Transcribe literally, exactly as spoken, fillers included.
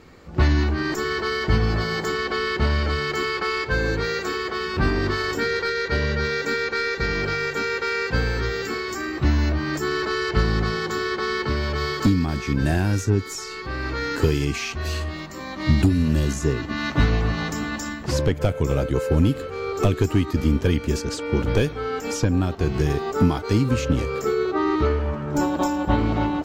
Imaginează-ți că ești Dumnezeu. Spectacol radiofonic alcătuit din trei piese scurte, semnate de Matei Vișniec.